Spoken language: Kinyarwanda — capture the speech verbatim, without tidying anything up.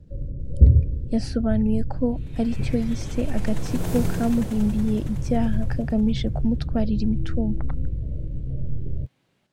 Yasobanuye ko ari cyo yise agatsiko kamuhimbiye ibyaha kagamije kumutwarira imitungo.